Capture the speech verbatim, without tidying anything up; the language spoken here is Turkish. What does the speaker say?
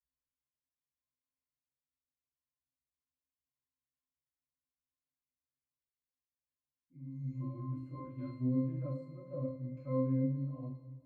Zor bir soru. Ya zor değil aslında da Mükabele'nin alt